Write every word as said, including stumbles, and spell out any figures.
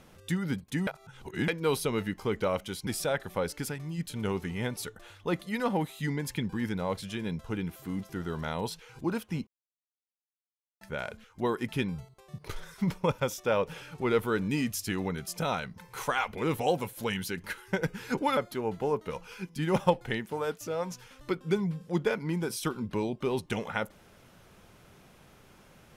Do the do. I know some of you clicked off just they sacrifice because I need to know the answer. Like, you know how humans can breathe in oxygen and put in food through their mouths? What if the that, where it can blast out whatever it needs to when it's time? Crap, what if all the flames it went up to a bullet bill? Do you know how painful that sounds? But then would that mean that certain bullet bills don't have